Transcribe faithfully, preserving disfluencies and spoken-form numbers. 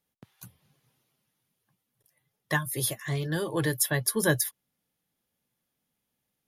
Darf ich eine oder zwei Zusatzfragen?